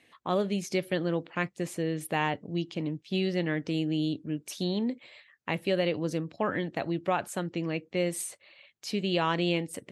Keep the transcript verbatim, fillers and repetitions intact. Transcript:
all of these different little practices that we can infuse in our daily routine. I feel that it was important that we brought something like this to the audience